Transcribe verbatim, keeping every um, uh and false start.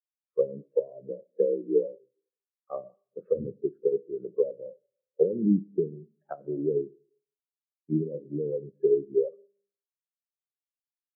friend, father, savior, uh, the friend that sticks closer to the brother. All these things have a weight, even as Lord and Savior.